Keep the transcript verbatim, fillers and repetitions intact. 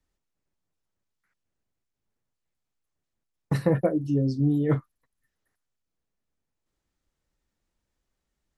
Ay, Dios mío.